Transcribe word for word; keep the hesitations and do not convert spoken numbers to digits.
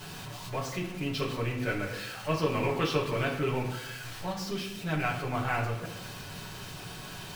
Baszki, nincs otthon internet. Azonnal okos otthon, Apple Home. Basszus, nem látom a házat.